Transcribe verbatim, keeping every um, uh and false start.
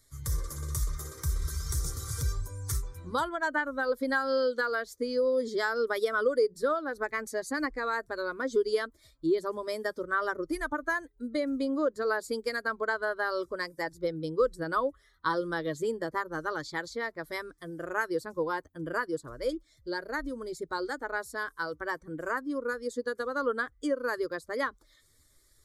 Molt bona tarda. Al final de l'estiu ja el veiem a l'horitzó, les vacances s'han acabat per a la majoria i és el moment de tornar a la rutina. Per tant, benvinguts a la cinquena temporada del Connectats. Benvinguts de nou al magazín de tarda de la xarxa que fem en Ràdio Sant Cugat, en Ràdio Sabadell, la Ràdio Municipal de Terrassa, el Prat Ràdio, Ràdio Ciutat de Badalona i Ràdio Castellà.